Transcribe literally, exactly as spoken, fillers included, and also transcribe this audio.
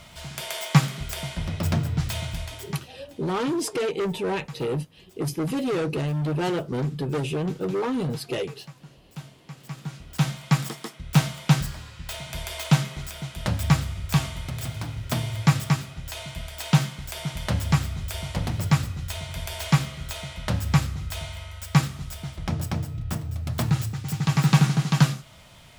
Lionsgate Interactive is the video game development division of Lionsgate.